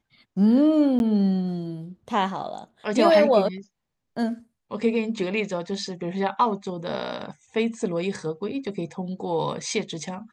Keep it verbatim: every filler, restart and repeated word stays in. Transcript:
嗯，太好了，而且我还因为我，给你，嗯，我可以给你举个例子哦，就是比如说像澳洲的菲茨罗伊合规就可以通过卸职枪。